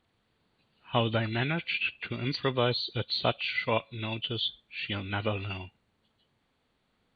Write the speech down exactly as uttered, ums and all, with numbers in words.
How they managed to improvise at such short notice she'll never know.